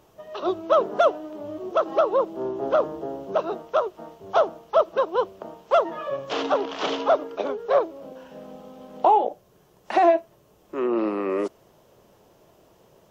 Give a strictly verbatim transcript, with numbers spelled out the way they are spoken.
Oh. Hmm.